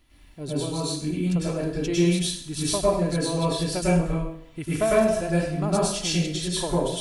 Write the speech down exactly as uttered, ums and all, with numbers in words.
as was the intellect of James, despotting as was his temper, he felt that he must change his course.